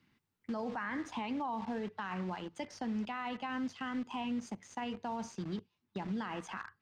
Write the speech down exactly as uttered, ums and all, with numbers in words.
老闆請我去大圍積信街間餐廳食西多士飲奶茶，